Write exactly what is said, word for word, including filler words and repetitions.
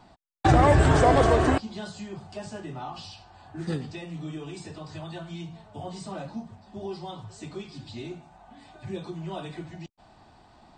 Qui bien sûr casse la démarche. Le capitaine Hugo Lloris est entré en dernier, brandissant la coupe pour rejoindre ses coéquipiers. Puis la communion avec le public.